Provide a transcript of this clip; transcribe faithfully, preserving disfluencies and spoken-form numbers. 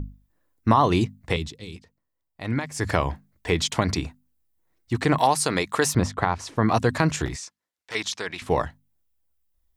Mali, page eight, and Mexico, page twenty. You can also make Christmas crafts from other countries, page thirty-four.